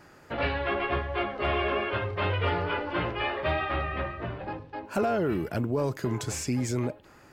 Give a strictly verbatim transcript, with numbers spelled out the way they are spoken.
Hello and welcome to season